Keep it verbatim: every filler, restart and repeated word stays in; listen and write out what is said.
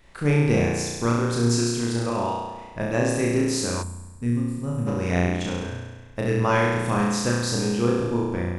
Crane danced, brothers and sisters and all, and as they did so, they looked lovingly at each other, and admired the fine steps and enjoyed the whooping.